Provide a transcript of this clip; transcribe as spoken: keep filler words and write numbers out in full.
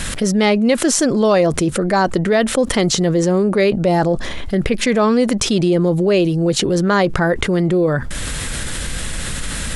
His magnificent loyalty forgot the dreadful tension of his own great battle and pictured only the tedium of waiting which it was my part to endure.